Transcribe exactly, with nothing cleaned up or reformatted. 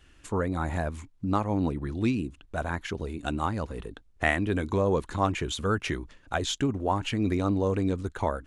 Suffering I have not only relieved, but actually annihilated. And in a glow of conscious virtue, I stood watching the unloading of the cart,